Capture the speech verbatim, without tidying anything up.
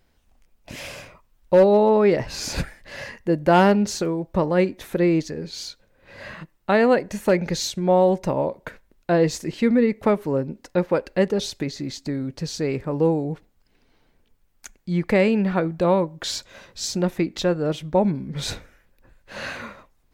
Oh yes, the dance o' polite phrases. I like to think of small talk as the human equivalent of what other species do to say hello. You ken how dogs sniff each other's bums.